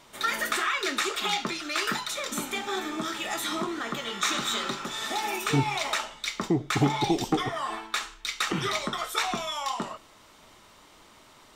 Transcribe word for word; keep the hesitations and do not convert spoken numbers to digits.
Eyes of diamonds, you can't beat me. Step up and walk your ass home like an Egyptian. Hey, yeah. Oh,